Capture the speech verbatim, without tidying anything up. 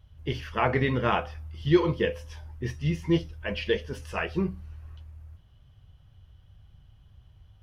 Ich frage den Rat, hier und jetzt, ist dies nicht ein schlechtes Zeichen?